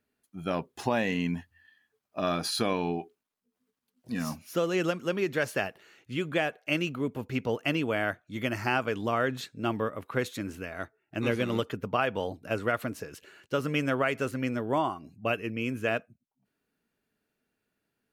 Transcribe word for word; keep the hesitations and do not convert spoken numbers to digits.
the plane. Uh, so, you know. So let, let me address that. If you got any group of people anywhere, you're going to have a large number of Christians there, and they're mm-hmm. going to look at the Bible as references. Doesn't mean they're right, doesn't mean they're wrong, but it means that